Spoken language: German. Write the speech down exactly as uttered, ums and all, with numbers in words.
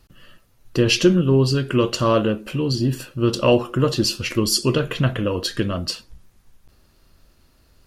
Der stimmlose glottale Plosiv wird auch Glottisverschluss oder Knacklaut genannt.